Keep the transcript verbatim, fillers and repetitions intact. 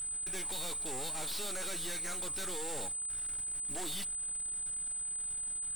될 것 같고, 앞서 내가 이야기한 것대로 뭐 이